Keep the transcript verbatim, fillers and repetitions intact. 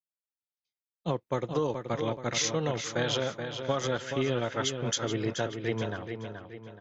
El perdó per la persona ofesa posa fi a la responsabilitat criminal.